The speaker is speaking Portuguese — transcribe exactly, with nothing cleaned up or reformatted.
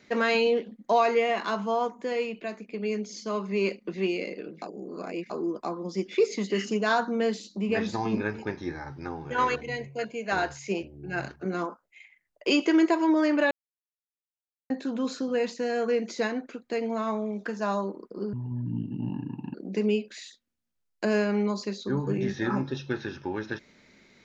também olha à volta e praticamente só vê, vê alguns edifícios da cidade, mas digamos... Mas não em grande quantidade, não? Não é... em grande quantidade, sim, não, não. E também estava-me a lembrar do Sudoeste Alentejano, porque tenho lá um casal de amigos, um, não sei se... Eu ouvi dizer muitas coisas boas das